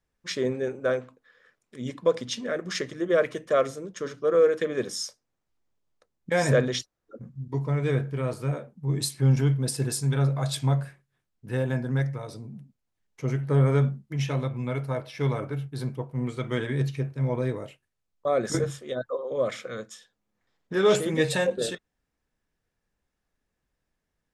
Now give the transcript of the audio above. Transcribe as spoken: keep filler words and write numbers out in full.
şeyinden yıkmak için yani bu şekilde bir hareket tarzını çocuklara öğretebiliriz. Yani Kişiselleştirme. bu konuda evet biraz da bu ispiyonculuk meselesini biraz açmak, değerlendirmek lazım. Çocuklarla da inşallah bunları tartışıyorlardır. Bizim toplumumuzda böyle bir etiketleme olayı var. Maalesef yani o var, evet. Bir de dostum Şeyde geçen şey